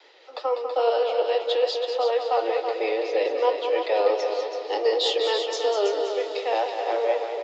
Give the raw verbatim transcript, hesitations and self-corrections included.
Composed religious polyphonic music, madrigals, and instrumental requiem.